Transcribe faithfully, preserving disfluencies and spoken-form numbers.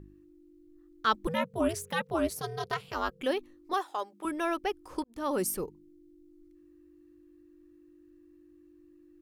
আপোনাৰ পৰিষ্কাৰ পৰিচ্ছন্নতা সেৱাক লৈ মই সম্পূৰ্ণৰূপে ক্ষুব্ধ হৈছোঁ।